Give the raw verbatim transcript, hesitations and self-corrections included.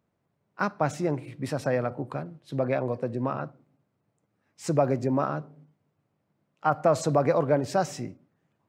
Apa sih yang bisa saya lakukan sebagai anggota jemaat, sebagai jemaat, atau sebagai organisasi